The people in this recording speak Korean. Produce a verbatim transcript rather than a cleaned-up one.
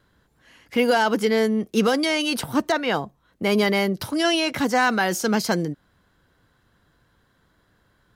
그리고 아버지는 이번 여행이 좋았다며 내년엔 통영에 가자 말씀하셨는데